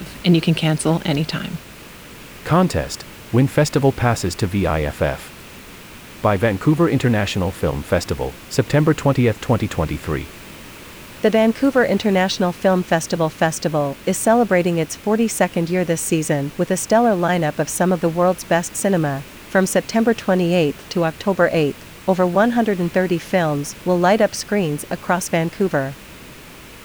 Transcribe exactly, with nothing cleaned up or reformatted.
and you can cancel anytime. Contest: win festival passes to V I F F by Vancouver International Film Festival, September twentieth, twenty twenty-three. The Vancouver International Film Festival Festival is celebrating its forty-second year this season with a stellar lineup of some of the world's best cinema. From September twenty-eighth to October eighth, over one hundred thirty films will light up screens across Vancouver.